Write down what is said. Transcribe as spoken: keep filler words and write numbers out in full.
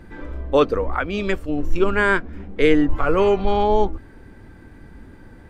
Otro, a mí me funciona el palomo